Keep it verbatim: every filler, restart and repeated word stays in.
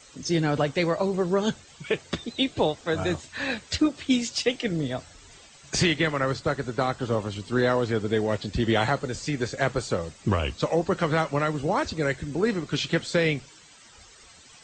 You know, like they were overrun with people for wow. this two-piece chicken meal. See, again, when I was stuck at the doctor's office for three hours the other day watching T V, I happened to see this episode. Right. So Oprah comes out. When I was watching it, I couldn't believe it because she kept saying,